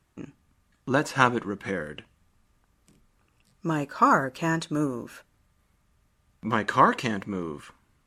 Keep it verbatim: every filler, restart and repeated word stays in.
Let's have it repaired. My car can't move. My car can't move.